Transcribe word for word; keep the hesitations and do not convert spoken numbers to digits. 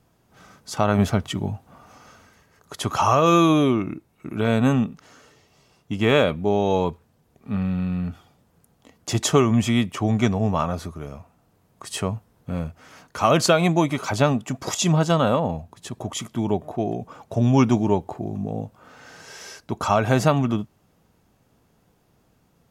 사람이 살찌고. 그쵸, 가을에는 이게 뭐, 음, 제철 음식이 좋은 게 너무 많아서 그래요. 그쵸? 예. 가을상이 뭐 이게 가장 좀 푸짐하잖아요. 그쵸? 곡식도 그렇고, 곡물도 그렇고, 뭐, 또 가을 해산물도